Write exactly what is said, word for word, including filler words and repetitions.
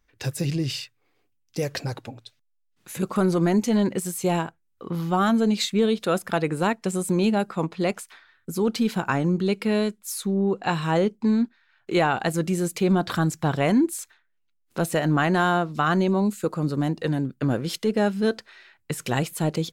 tatsächlich der Knackpunkt. Für Konsumentinnen ist es ja wahnsinnig schwierig. Du hast gerade gesagt, das ist mega komplex, so tiefe Einblicke zu erhalten. Ja, also dieses Thema Transparenz, was ja in meiner Wahrnehmung für KonsumentInnen immer wichtiger wird, ist gleichzeitig